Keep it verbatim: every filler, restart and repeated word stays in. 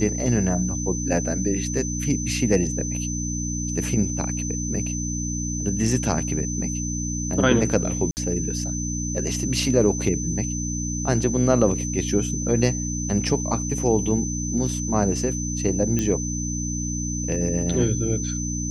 en önemli hobilerden biri işte fi- bir şeyler izlemek. İşte film takip etmek ya da dizi takip etmek. Hani bu ne Aynen. kadar hobi sayılıyorsa. Ya da işte bir şeyler okuyabilmek. Anca bunlarla vakit geçiyorsun. Öyle hani çok aktif olduğumuz maalesef şeylerimiz yok. Ee, Evet evet.